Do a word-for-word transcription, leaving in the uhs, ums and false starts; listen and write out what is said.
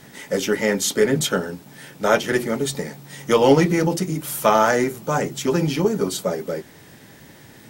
As your hands spin and turn, nod your head if you understand. You'll only be able to eat five bites. You'll enjoy those five bites.